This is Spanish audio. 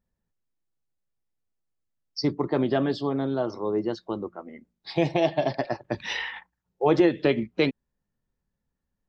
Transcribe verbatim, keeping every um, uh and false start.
Sí, porque a mí ya me suenan las rodillas cuando camino. Oye, te, te